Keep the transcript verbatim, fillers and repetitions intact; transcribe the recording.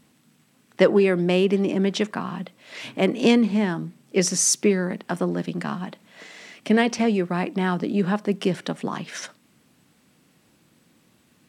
that we are made in the image of God, and in him is the Spirit of the living God. Can I tell you right now that you have the gift of life?